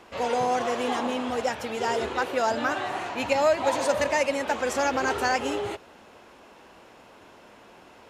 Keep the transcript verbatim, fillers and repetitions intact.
Color, de dinamismo y de actividad del espacio Alma, y que hoy, pues eso, cerca de quinientas personas van a estar aquí.